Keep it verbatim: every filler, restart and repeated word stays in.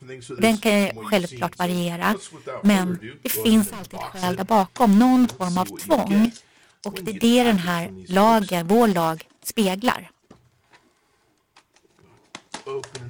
Den kan ju självklart variera, men det finns alltid ett skäl där bakom, någon form av tvång. Och det är det den här lagen, vår lag, speglar.